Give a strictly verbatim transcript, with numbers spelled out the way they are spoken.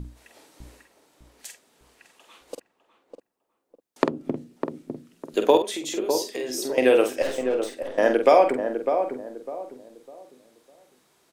The boat he chose is made out of effort and about and about and about and about.